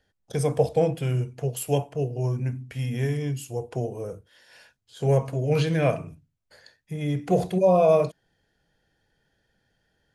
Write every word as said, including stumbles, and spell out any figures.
très importante euh, pour soit pour euh, nous piller, soit pour, euh, soit pour en général. Et pour toi,